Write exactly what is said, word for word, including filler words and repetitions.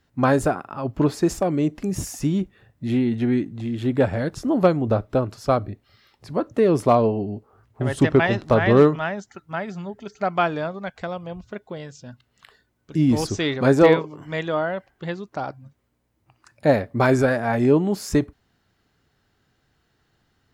Mas a, a, o processamento em si de, de, de gigahertz não vai mudar tanto, sabe? Você vai ter os lá o, o vai supercomputador. Ter mais, mais, mais núcleos trabalhando naquela mesma frequência. Isso. Ou seja, mas vai ter eu... melhor resultado. É, mas aí eu não sei.